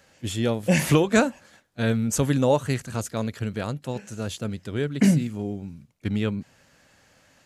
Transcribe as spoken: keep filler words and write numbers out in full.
bist hier geflogen. ähm, so viele Nachrichten kann ich gar nicht beantworten. Das war dann mit der Rüebli, wo bei mir